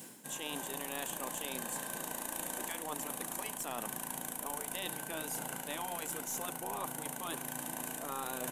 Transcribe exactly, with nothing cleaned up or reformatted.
change international chains, the good ones with the cleats on them. And what we did, because they always would slip off, we put uh,